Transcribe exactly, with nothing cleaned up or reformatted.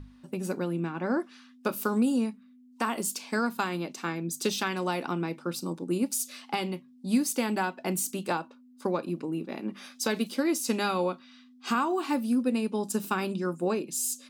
things that really matter. But for me, that is terrifying at times to shine a light on my personal beliefs, and you stand up and speak up for what you believe in. So I'd be curious to know, how have you been able to find your voice